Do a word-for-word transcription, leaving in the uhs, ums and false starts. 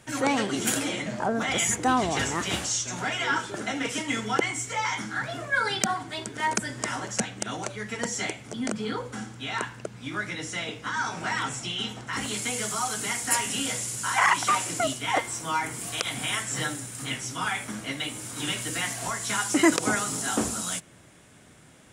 thing out of the stone. Straight up and make a new one instead. I really don't think that's a... Alex, I know what you're gonna say. You do? Yeah. You were gonna say, oh, wow, Steve, how do you think of all the best ideas? I wish I could be that smart and handsome and smart and make you make the best pork chops in the world. So, like,